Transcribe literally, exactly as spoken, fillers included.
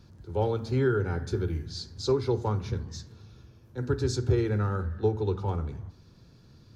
to volunteer in activities, social functions, and participate in our local economy.